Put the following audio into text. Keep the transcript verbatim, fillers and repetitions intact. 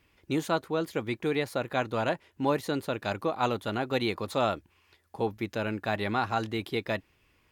New south Wales र Victoria सरकारद्वारा Morrison सरकारको आलोचना गरिएको छ। खोप वितरण कार्यमा हाल देखिएका